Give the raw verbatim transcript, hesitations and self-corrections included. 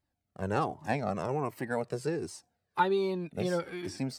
I know. Hang on. I want to figure out what this is. I mean, this, you know, it seems